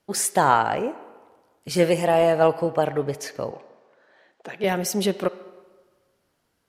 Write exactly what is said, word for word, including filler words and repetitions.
Ustáj, že vyhraje Velkou Pardubickou. Tak já myslím, že pro